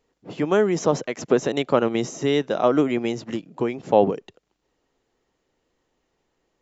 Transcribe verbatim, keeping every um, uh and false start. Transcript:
human resource experts and economists say the outlook remains bleak going forward